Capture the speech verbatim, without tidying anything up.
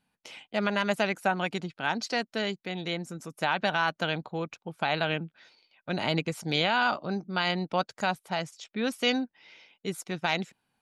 Ja, mein Name ist Alexandra Gittig-Brandstätter. Ich bin Lebens- und Sozialberaterin, Coach, Profilerin und einiges mehr. Und mein Podcast heißt Spürsinn, ist für Feinfühliger